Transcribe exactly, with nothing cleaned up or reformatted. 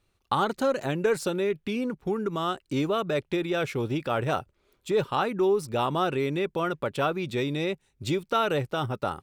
Arthur એન્ડરસને tin ફુંડમાં, એવા bacteria શોધી કાઢ્યા, જે હાઈ ડોઝ ગામા રે ને પણ પચાવી જઈને, જીવતા રહેતાં હતાં.